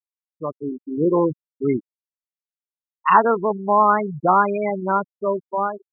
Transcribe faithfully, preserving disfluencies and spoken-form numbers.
sucker's little freak. Out of her mind, Diane, not so fine.